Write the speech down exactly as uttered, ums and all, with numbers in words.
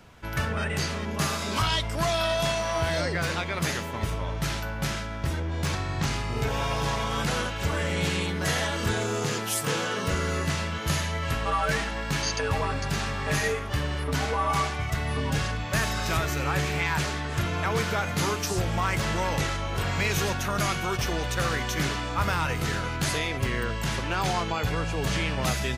Micro! I gotta, I gotta make a phone call. On a train that loops the loop. I still want a blog. That does it. I've had it. Now we've got virtual Micro. May as well turn on virtual Terry too. I'm out of here. Same here. From now on, my virtual Gene will have to